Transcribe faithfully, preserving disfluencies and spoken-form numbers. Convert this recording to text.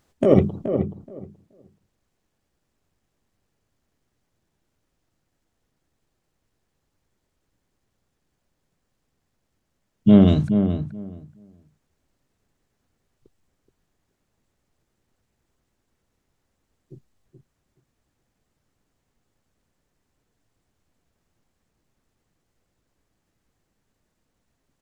Evet, evet. Hmm, hmm.